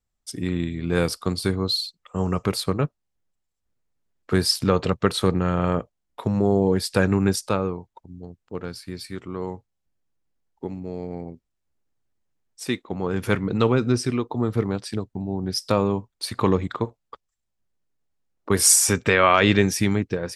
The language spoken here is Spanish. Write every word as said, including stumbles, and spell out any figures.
Si le das consejos a una persona, pues la otra persona como está en un estado, como por así decirlo, como, sí, como de enfermedad, no voy a decirlo como enfermedad, sino como un estado psicológico, pues se te va a ir encima y te va a